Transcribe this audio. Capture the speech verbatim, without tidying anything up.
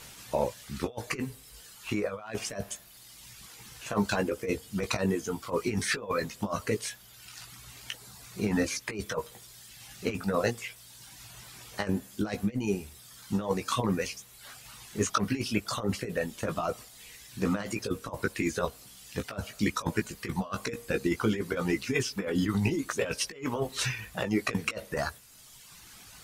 or broken, he arrives at some kind of a mechanism for insurance markets in a state of ignorance, and like many non-economists, is completely confident about the magical properties of the perfectly competitive market, that the equilibrium exists, they are unique, they are stable, and you can get there.